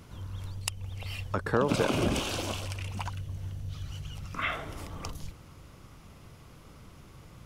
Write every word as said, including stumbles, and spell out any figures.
A curl tip.